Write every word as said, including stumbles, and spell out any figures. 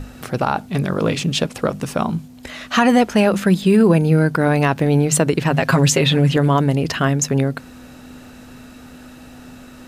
for that in their relationship throughout the film. How did that play out for you when you were growing up? I mean, you said that you've had that conversation with your mom many times when you were...